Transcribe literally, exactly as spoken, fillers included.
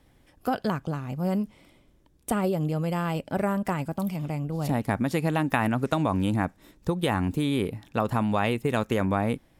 ก็หลากหลายเพราะฉะนั้นใจอย่างเดียวไม่ได้ร่างกายก็ต้องแข็งแรงด้วยใช่ครับไม่ใช่แค่ร่างกายเนาะคือต้องบอกงี้ครับทุกอย่างที่เราทำไว้ที่เราเตรียมไว้